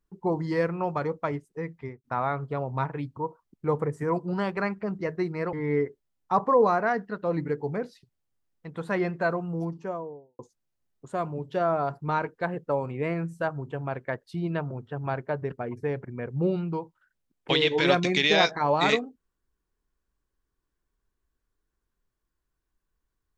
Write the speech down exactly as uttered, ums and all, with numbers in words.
gobiernos, varios países que estaban, digamos, más ricos, le ofrecieron una gran cantidad de dinero que aprobara el Tratado de Libre Comercio. Entonces ahí entraron muchos, o sea, muchas marcas estadounidenses, muchas marcas chinas, muchas marcas de países de primer mundo, que Oye, pero te obviamente quería, eh, acabaron.